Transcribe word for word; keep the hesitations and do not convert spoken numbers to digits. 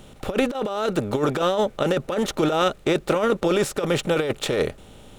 ફરીદાબાદ, ગુડગાંવ અને પંચકુલા એ ત્રણ police commissionerate છે.